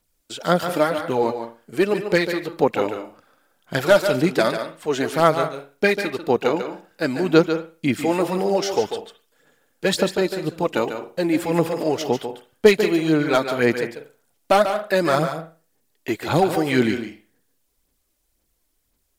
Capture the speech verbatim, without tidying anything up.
Dat is aangevraagd door Willem Peter de Porto. Hij vraagt een lied aan voor zijn vader Peter de Porto en moeder Yvonne van Oorschot. Beste Peter de Porto en Yvonne van Oorschot, Peter wil jullie laten weten: Pa en ma, ik hou van jullie.